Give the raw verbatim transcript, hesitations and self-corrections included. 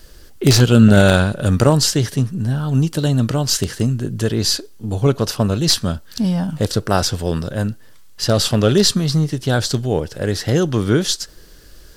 Is er een, uh, een brandstichting? Nou, niet alleen een brandstichting. D- er is behoorlijk wat vandalisme ja. heeft er plaatsgevonden. En zelfs vandalisme is niet het juiste woord. Er is heel bewust